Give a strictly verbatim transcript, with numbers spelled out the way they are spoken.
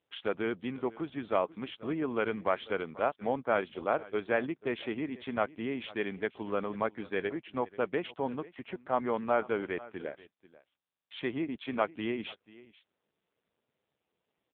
başladığı bin dokuz yüz altmışlı yılların başlarında, montajcılar, özellikle şehir içi nakliye işlerinde kullanılmak üzere üç nokta beş tonluk küçük kamyonlar da ürettiler. Şehir içi nakliye işleri